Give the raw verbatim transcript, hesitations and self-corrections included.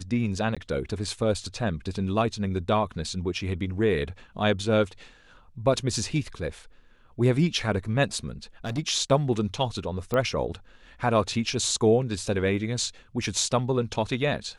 Dean's anecdote of his first attempt at enlightening the darkness in which he had been reared, I observed, "But, Missus Heathcliff, we have each had a commencement, and each stumbled and tottered on the threshold. Had our teachers scorned instead of aiding us, we should stumble and totter yet."